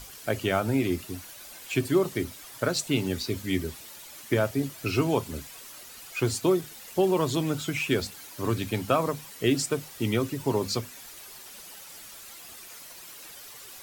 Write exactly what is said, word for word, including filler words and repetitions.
океаны и реки. Четвертый – растения всех видов. Пятый – животных. Шестой – полуразумных существ, вроде кентавров, эйстов и мелких уродцев.